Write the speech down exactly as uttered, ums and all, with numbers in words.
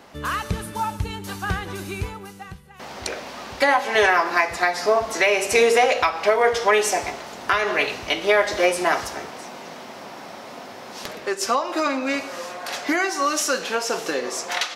Good afternoon, Allen Heights High School. Today is Tuesday, October twenty-second. I'm Reed, and here are today's announcements. It's homecoming week. Here's a list of dress-up days.